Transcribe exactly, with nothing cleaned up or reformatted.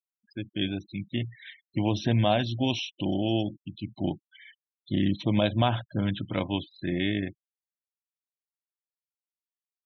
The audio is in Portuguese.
que você fez assim que, que você mais gostou, que tipo, que foi mais marcante pra você?